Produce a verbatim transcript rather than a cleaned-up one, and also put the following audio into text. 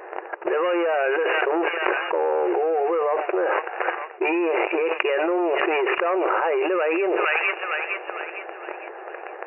Det var jævlig stort å gå over vattnet. Vi gikk gjennom Kvisland hele veien.